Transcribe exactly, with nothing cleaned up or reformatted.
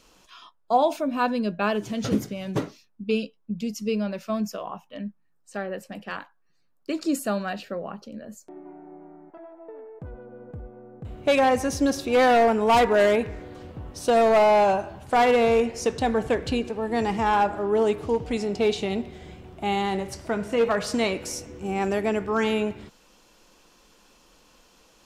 all from having a bad attention span being, due to being on their phone so often. Sorry, that's my cat. Thank you so much for watching this. Hey guys, this is Miss Fierro in the library. So uh, Friday, September thirteenth, we're going to have a really cool presentation, and it's from Save Our Snakes, and they're going to bring